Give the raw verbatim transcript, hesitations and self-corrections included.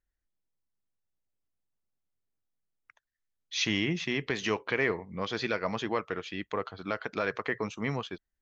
Sí, sí, pues yo creo, no sé si la hagamos igual, pero sí, por acá es la, la arepa que consumimos es